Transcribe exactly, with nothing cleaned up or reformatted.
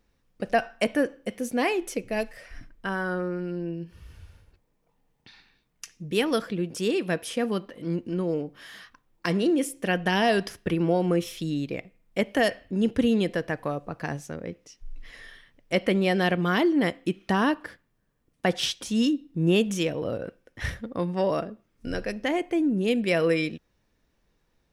Это, это знаете, как эм, белых людей вообще вот, ну, они не страдают в прямом эфире. Это не принято такое показывать. Это ненормально, и так почти не делают. Вот. Но когда это не белые люди,